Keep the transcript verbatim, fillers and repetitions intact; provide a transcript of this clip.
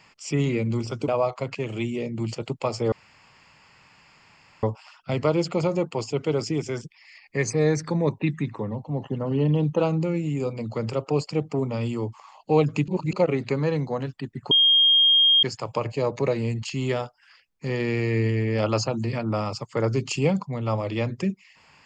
Sí, endulza tu la vaca que ríe, endulza tu paseo. Hay varias cosas de postre, pero sí, ese es, ese es como típico, ¿no? Como que uno viene entrando y donde encuentra postre, puna, ahí, o, o el típico carrito de merengón, el típico que está parqueado por ahí en Chía, eh, a las alde- a las afueras de Chía, como en la variante.